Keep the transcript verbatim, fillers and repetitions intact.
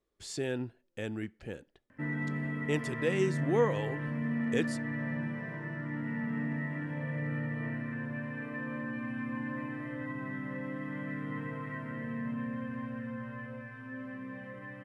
sin, and repent. In today's world, it's